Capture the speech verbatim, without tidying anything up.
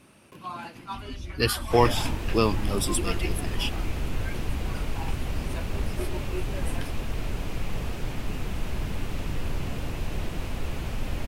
This horse will nose his way to the finish.